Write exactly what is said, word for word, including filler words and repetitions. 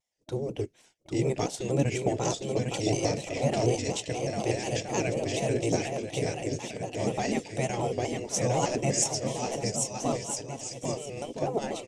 tudo. E me passa o número de contato, o número de contato, geralmente, cara, cara, cara, vai recuperar um celular desse, celular desse, nunca mais.